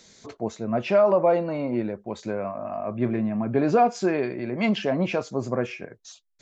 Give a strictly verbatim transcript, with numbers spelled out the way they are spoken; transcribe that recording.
после начала войны или после объявления мобилизации, или меньше, они сейчас возвращаются.